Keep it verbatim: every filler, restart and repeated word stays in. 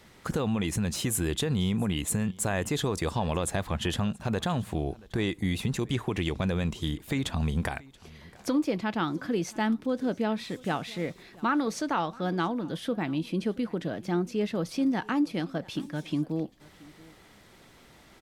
科特·莫里森的妻子珍妮·莫里森在接受九号网络采访时称，她的丈夫对与寻求庇护者有关的问题非常敏感。总检察长克里斯丹·波特表示，表示马努斯岛和瑙鲁的数百名寻求庇护者将接受新的安全和品格评估。